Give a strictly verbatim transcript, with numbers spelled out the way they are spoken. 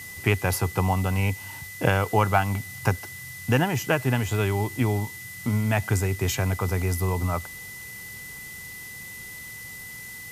Péter szokta mondani, Orbán, tehát, de nem is, lehet, hogy nem is az a jó, jó megközelítése ennek az egész dolognak.